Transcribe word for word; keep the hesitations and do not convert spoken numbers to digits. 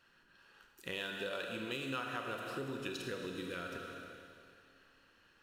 And uh, you may not have enough privileges to be able to do that.